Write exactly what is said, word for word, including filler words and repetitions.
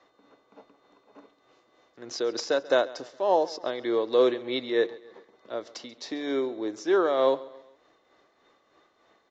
And so to set that to false, I'm going to do a load immediate of T two with zero.